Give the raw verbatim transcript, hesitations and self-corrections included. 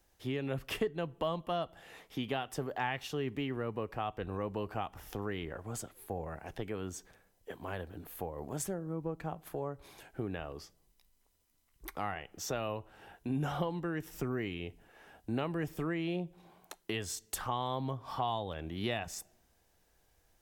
He ended up getting a bump up. He got to actually be RoboCop in RoboCop three, or was it four? I think it was, it might have been four. Was there a RoboCop four? Who knows? All right, so number three. Number three is Tom Holland. Yes,